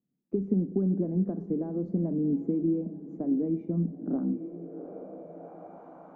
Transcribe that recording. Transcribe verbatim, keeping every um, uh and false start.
que se encuentran encarcelados en la miniserie Salvation Run.